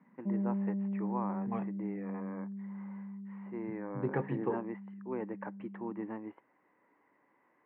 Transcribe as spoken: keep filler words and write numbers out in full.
Des assets, tu vois, ouais. c'est des... Euh, c'est, euh, des capitaux. Des investi- ouais, des capitaux, des investissements.